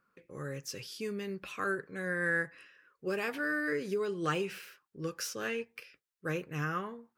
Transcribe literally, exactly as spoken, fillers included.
or it's a human partner, whatever your life looks like right now,